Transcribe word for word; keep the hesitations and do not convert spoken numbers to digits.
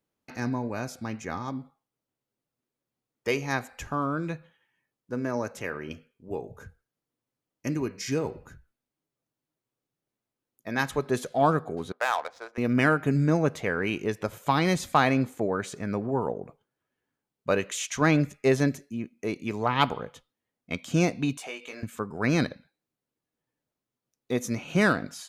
M O S, my job, they have turned the military woke into a joke. And that's what this article is about. It says the American military is the finest fighting force in the world, but its strength isn't e- elaborate and can't be taken for granted. Its inherent